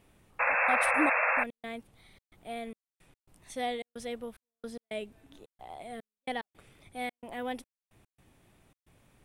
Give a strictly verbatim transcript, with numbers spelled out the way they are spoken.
March twenty-ninth, and said it was April Fool's Day. Uh, get up. And I went to